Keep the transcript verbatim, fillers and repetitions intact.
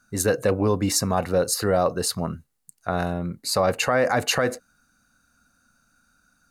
is that there will be some adverts throughout this one. Um, so I've tried, I've tried